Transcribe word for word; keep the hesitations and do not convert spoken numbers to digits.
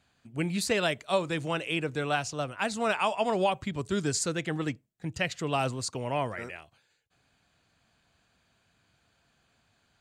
When you say like, oh, they've won eight of their last eleven, I just want to I, I want to walk people through this so they can really contextualize what's going on right now.